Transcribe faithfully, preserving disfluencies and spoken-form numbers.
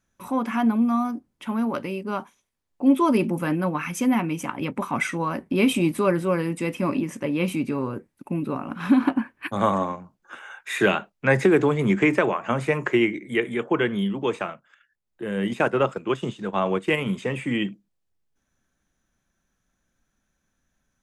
后它能不能成为我的一个工作的一部分，那我还现在还没想，也不好说。也许做着做着就觉得挺有意思的，也许就工作了。啊，是啊，那这个东西你可以在网上先可以也也或者你如果想呃一下得到很多信息的话，我建议你先去